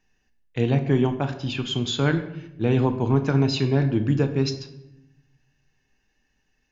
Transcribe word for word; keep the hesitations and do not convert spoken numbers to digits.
Elle accueille en partie sur son sol l'aéroport international de Budapest.